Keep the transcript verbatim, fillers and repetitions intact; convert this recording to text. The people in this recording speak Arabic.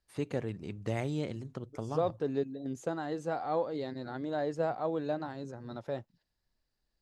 الفكر الابداعيه اللي انت بتطلعها. بالظبط اللي الانسان عايزها، او يعني العميل عايزها، او اللي انا عايزها، ما انا فاهم.